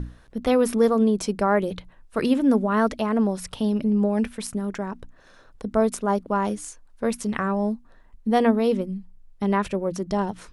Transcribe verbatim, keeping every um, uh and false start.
But there was little need to guard it, for even the wild animals came and mourned for Snowdrop, the birds likewise, first an owl, then a raven, and afterwards a dove.